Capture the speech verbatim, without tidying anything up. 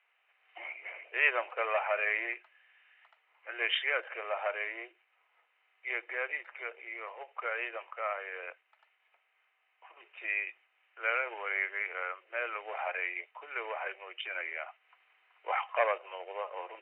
ciidanka la hareeyay maleeshiyaadka la hareeyay iyo gaadiidka iyo hubka ciidanka ee runtii laga wareegay meel lagu hareeyay kulli waxay muujinayaan wax qalad muuqda oo